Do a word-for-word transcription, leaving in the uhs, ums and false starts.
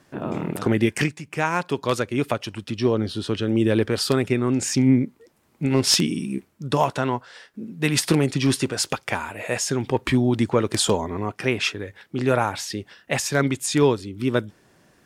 uh, come dire, criticato, cosa che io faccio tutti i giorni su social media, le persone che non si non si dotano degli strumenti giusti per spaccare, essere un po' più di quello che sono, no? Crescere, migliorarsi, essere ambiziosi, viva